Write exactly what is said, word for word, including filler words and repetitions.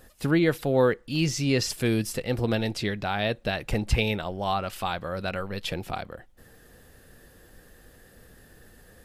three or four easiest foods to implement into your diet that contain a lot of fiber or that are rich in fiber.